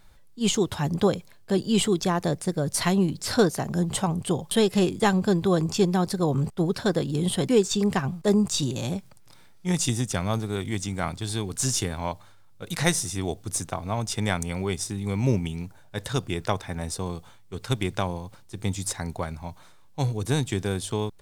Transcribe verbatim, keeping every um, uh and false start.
艺术团队跟艺术家的这个参与策展跟创作，所以可以让更多人见到这个我们独特的盐水月津港灯节。因为其实讲到这个月津港，就是我之前哦，一开始其实我不知道，然后前两年我也是因为慕名而特别到台南的时候，有特别到这边去参观哈。哦，我真的觉得说